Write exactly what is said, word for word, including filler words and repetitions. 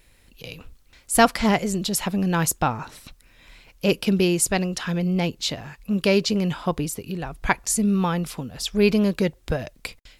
you. Self-care isn't just having a nice bath. It can be spending time in nature, engaging in hobbies that you love, practicing mindfulness, reading a good book,